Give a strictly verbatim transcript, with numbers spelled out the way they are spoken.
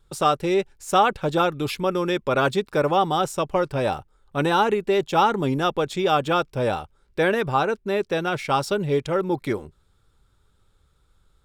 સાથે સાઠ હજાર દુશ્મનોને પરાજિત કરવામાં સફળ થયા અને આ રીતે ચાર મહિના પછી આઝાદ થયા, તેણે ભારતને તેના શાસન હેઠળ મૂક્યું.